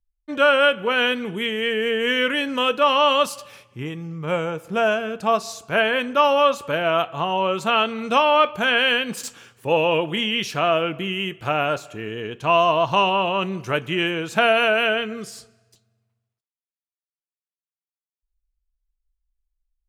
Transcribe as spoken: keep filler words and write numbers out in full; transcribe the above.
Dead when we're in the dust, in mirth let us spend our spare hours and our pence, for we shall be past it a hundred years hence.